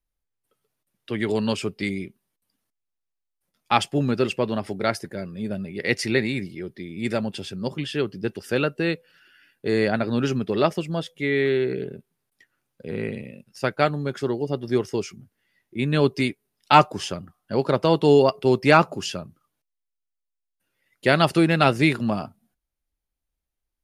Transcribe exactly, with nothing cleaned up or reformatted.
το γεγονός ότι, ας πούμε, τέλος πάντων αφογκράστηκαν, είδαν, έτσι λένε οι ίδιοι, ότι είδαμε ότι σας ενόχλησε, ότι δεν το θέλατε, ε, αναγνωρίζουμε το λάθος μας και ε, θα κάνουμε, ξέρω εγώ, θα το διορθώσουμε. Είναι ότι άκουσαν. Εγώ κρατάω το, το ότι άκουσαν. Και αν αυτό είναι ένα δείγμα